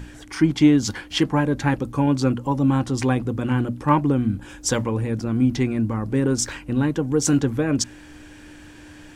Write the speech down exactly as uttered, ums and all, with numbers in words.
treaties, shipwriter-type accords, and other matters like the banana problem. Several heads are meeting in Barbados in light of recent events.